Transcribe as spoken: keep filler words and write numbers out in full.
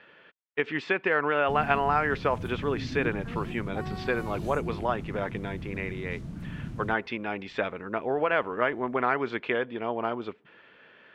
if you sit there and really allow, and allow yourself to just really sit in it for a few minutes and sit in like what it was like back in nineteen eighty-eight or nineteen ninety-seven or no, or whatever, right? When when I was a kid, you know, when I was a